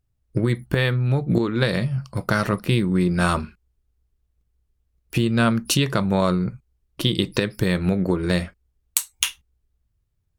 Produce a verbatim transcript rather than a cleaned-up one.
Wi pem mugule okato ki i wi nam. Pii nam tye ka mol ki i te pem mugule.